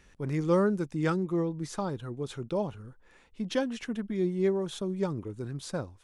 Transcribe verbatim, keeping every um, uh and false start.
When he learned that the young girl beside her was her daughter, he judged her to be a year or so younger than himself.